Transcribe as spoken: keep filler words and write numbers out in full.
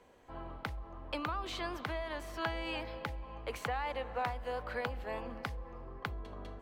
Emotions bittersweet, excited by the cravings.